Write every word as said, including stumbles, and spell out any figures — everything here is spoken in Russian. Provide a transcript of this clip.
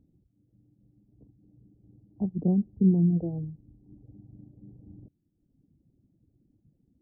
Афганский мангал.